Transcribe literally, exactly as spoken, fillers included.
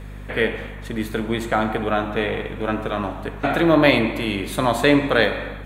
che si distribuisca anche durante, durante la notte. Altri momenti sono sempre